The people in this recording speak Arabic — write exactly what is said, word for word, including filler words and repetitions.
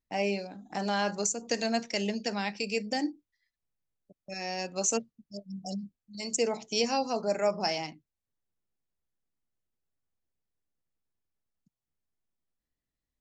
ايوه، انا اتبسطت ان انا اتكلمت معاكي جدا. واتبسطت ان انتي روحتيها وهجربها يعني.